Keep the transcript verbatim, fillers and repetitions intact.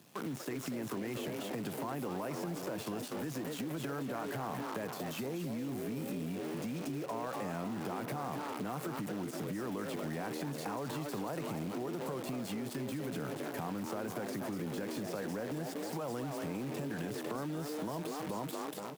important safety information and to find a licensed specialist, visit Juvederm dot com. That's J U V E D E R M dot com. Not for people with severe allergic reactions, allergies to lidocaine, or the proteins used in Juvederm. Common side effects include injection site redness, swelling, pain, tenderness, firmness, lumps, bumps,